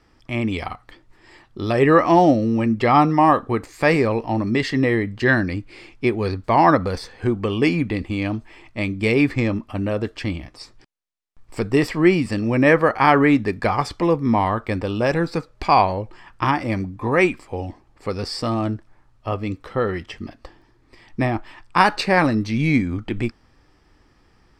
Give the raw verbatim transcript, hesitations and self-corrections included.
Antioch. Later on, when John Mark would fail on a missionary journey, it was Barnabas who believed in him and gave him another chance. For this reason, whenever I read the Gospel of Mark and the letters of Paul, I am grateful for the son of encouragement. Now, I challenge you to be